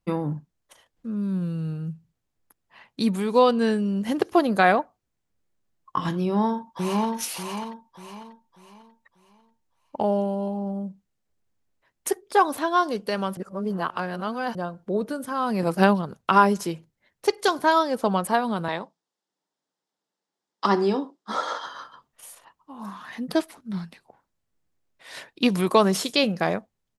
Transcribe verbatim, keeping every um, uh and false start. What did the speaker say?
요. 음, 이 물건은 핸드폰인가요? 아니요. 어, 특정 상황일 때만 사용하냐? 아니면 그냥 모든 상황에서 사용하나? 아, 알지. 특정 상황에서만 사용하나요? 아니요. 아, 핸드폰도 아니고. 이 물건은 시계인가요?